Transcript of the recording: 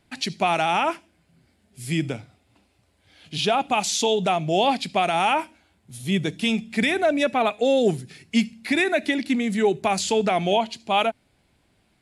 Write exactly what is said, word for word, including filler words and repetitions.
para a vida. Já passou da morte para a vida. Quem crê na minha palavra, ouve e crê naquele que me enviou, passou da morte para